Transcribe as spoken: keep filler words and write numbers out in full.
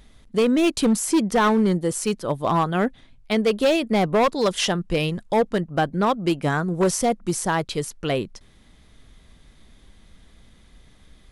They made him sit down in the seat of honor, and again a bottle of champagne, opened but not begun, was set beside his plate.